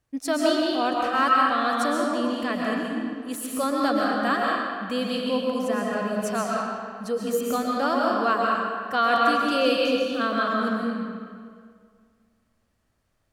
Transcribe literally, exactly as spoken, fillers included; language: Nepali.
पञ्चमी अर्थात् पाँचौँ दिनका दिन स्कन्दमाता देवीको पूजा गरिन्छ, जो स्कन्द वा कार्तिकेयकी आमा हुन्।